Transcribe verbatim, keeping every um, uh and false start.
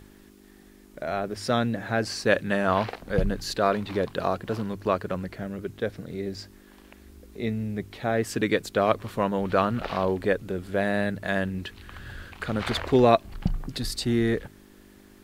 Uh, the sun has set now and it's starting to get dark. It doesn't look like it on the camera, but it definitely is. In the case that it gets dark before I'm all done, I will get the van and kind of just pull up just here